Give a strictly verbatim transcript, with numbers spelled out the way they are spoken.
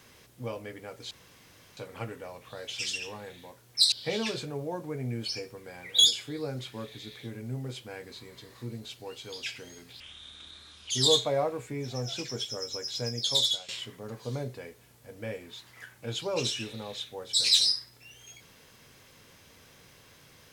well, maybe not the seven hundred dollars price of the Orion book. Haenel is an award-winning newspaperman, and his freelance work has appeared in numerous magazines, including Sports Illustrated. He wrote biographies on superstars like Sandy Koufax, Roberto Clemente, and Mays, as well as juvenile sports fiction.